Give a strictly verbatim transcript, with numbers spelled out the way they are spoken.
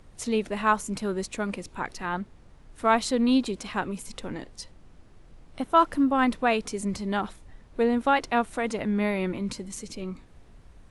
to leave the house until this trunk is packed, Anne, for I shall need you to help me sit on it. If our combined weight isn't enough, we'll invite Elfreda and Miriam into the sitting.